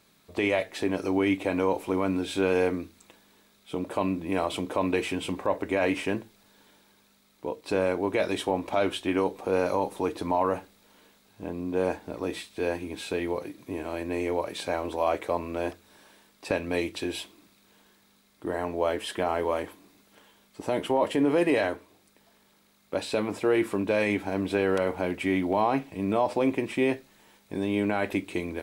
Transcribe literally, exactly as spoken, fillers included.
de-Xing at the weekend, hopefully when there's um, some con you know some condition, some propagation. But uh, we'll get this one posted up uh, hopefully tomorrow, and uh, at least uh, you can see what you know in here what it sounds like on uh, ten meters ground wave, skywave. So thanks for watching the video. Best seven three from Dave M zero O G Y in North Lincolnshire in the United Kingdom.